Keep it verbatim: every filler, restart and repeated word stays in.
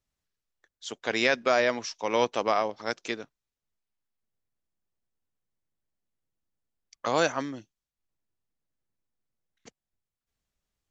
سكريات بقى يا شوكولاته بقى وحاجات كده. اه يا عم.